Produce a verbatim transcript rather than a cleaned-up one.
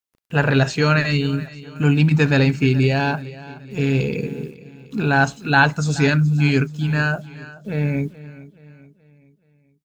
las relaciones y los límites de la infidelidad, eh, las- la, alta sociedad neoyorquina, eh,